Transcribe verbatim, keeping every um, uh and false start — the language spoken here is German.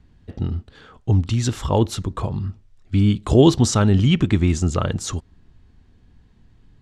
um diese Frau zu bekommen? Wie groß muss seine Liebe gewesen sein zu